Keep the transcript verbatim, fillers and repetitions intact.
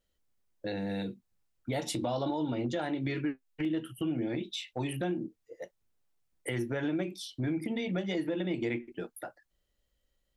Ee, Gerçi bağlama olmayınca hani birbiriyle tutunmuyor hiç. O yüzden ezberlemek mümkün değil. Bence ezberlemeye gerek de yok zaten.